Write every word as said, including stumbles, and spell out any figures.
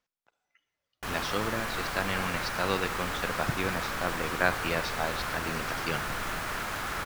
Las obras están en un estado de conservación estable gracias a esta limitación.